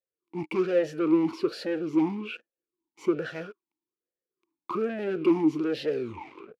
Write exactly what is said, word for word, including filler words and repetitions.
Un caresse de l'air sur ses visages, ses bras, coule le gaz légère.